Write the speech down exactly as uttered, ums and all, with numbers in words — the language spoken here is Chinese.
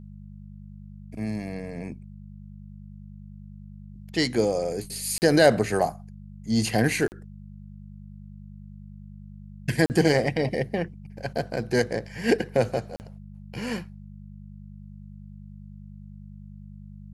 嗯，这个现在不是了，以前是。对对，